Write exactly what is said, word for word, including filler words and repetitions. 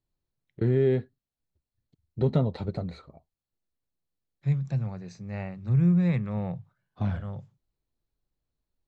ええ、どんなの食べたんですか？食べたのはですね、ノルウェーの、はい。あの、